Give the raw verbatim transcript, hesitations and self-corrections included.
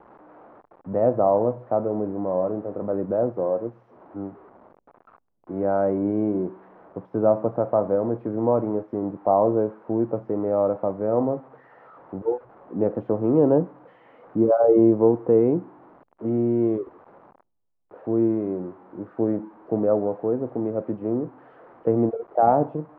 dez aulas, cada uma de uma hora, então eu trabalhei dez horas. Hum. E aí eu precisava passar com a Velma, eu tive uma horinha assim de pausa, eu fui, passei meia hora com a Velma, vou- minha cachorrinha, né? E aí voltei e fui, e fui comer alguma coisa, comi rapidinho, terminei tarde,